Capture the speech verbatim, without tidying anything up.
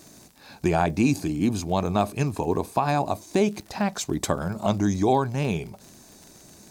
The I D thieves want enough info to file a fake tax return under your name.